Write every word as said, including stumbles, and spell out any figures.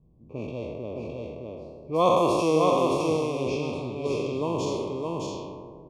long, long, long.